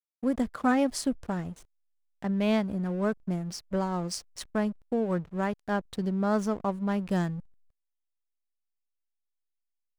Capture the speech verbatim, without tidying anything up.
With a cry of surprise, a man in a workman's blouse sprang forward right up to the muzzle of my gun.